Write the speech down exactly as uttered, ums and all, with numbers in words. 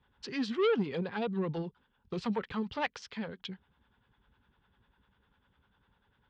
is really an admirable, though somewhat complex character.